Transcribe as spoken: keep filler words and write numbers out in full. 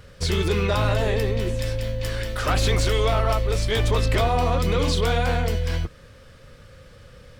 Through the night, crashing through our atmosphere towards God knows where.